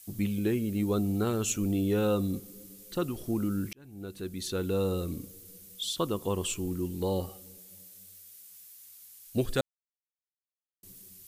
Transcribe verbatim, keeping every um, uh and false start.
بالليل والناس نيام تدخل الجنة بسلام. صدق رسول الله.